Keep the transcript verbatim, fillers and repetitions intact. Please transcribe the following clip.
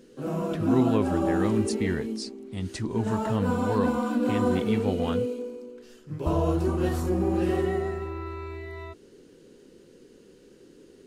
to rule over their own spirits, and to overcome the world and the evil one.